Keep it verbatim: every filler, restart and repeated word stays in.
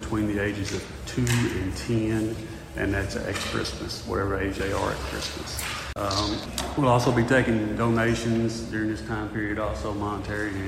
between the ages of two and ten, and that's at Christmas, whatever age they are at Christmas. Um, we'll also be taking donations during this time period, also monetary